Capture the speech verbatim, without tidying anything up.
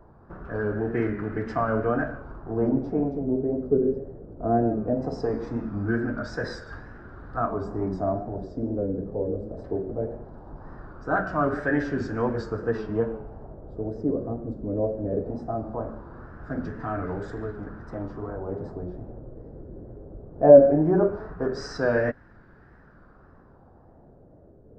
uh, will be will be trialled on it. Lane changing will be included, and intersection movement assist. That was the example of seeing round the corners that I spoke about. So that trial finishes in August of this year. So we'll see what happens from a North American standpoint. I think Japan are also looking at potential uh, legislation. Um, in Europe, it's uh,